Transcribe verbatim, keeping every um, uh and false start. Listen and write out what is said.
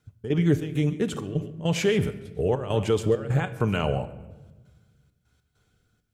Maybe you're thinking, it's cool, I'll shave it, or I'll just wear a hat from now on.